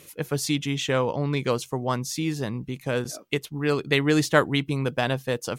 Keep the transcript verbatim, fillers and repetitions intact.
if a C G show only goes for one season, because yep. it's really they really start reaping the benefits of